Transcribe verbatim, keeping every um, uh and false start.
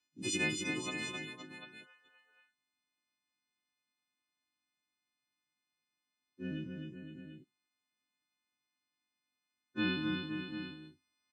できないけれど。うん。うん。